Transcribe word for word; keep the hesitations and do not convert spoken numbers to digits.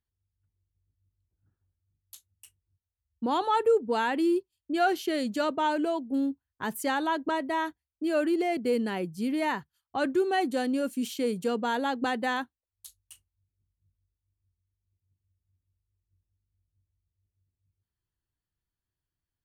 Muhammadu Buhari ni ó ṣe ìjọba ológun àti alágbádá ní orílẹ̀-èdè Nàìjíríà. Ọdún mẹ́jọ ni ó fi ṣe ìjọba alágbádá.